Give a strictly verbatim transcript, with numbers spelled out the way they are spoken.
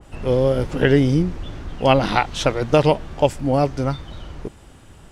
oo ku xidhan yihiin waa la sharci daro qof muwaadin ah